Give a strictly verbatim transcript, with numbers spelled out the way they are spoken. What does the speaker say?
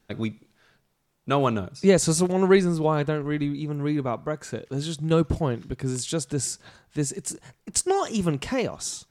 Like we, no one knows. Yeah, so it's one of the reasons why I don't really even read about Brexit. There's just no point because it's just this, this. It's it's not even chaos.